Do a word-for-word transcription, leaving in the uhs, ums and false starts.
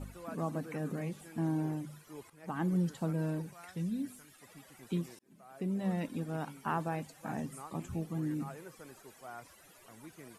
Robert Galbraith äh, wahnsinnig tolle Krimis. Ich finde ihre Arbeit als Autorin